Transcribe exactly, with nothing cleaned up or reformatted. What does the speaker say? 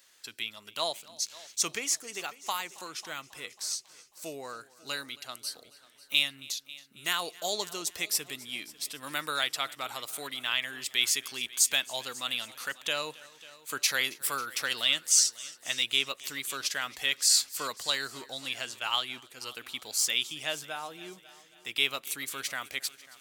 to being on the Dolphins. So basically they got five first-round picks for Laremy Tunsil. And now all of those picks have been used. And remember I talked about how the 49ers basically spent all their money on crypto for Trey, for Trey Lance, and they gave up three first-round picks for a player who only has value because other people say he has value. They gave up three first-round picks